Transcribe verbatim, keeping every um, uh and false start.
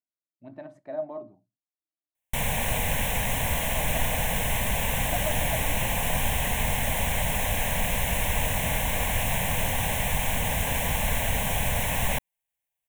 وأنت نفس الكلام برضه.